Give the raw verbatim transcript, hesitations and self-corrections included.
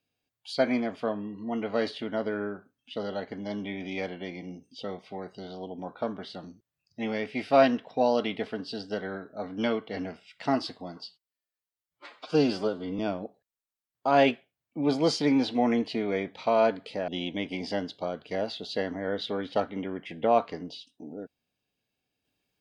sending them from one device to another so that I can then do the editing and so forth is a little more cumbersome. Anyway, if you find quality differences that are of note and of consequence, please let me know. I was listening this morning to a podcast, the Making Sense podcast with Sam Harris, where he's talking to Richard Dawkins.